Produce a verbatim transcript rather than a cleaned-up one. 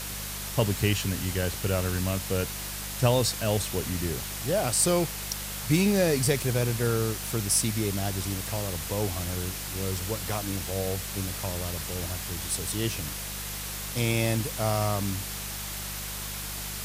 publication that you guys put out every month, but tell us else what you do. Yeah, so being the executive editor for the C B A magazine, the Colorado Bowhunter, was what got me involved in the Colorado Bowhunters Association. And um,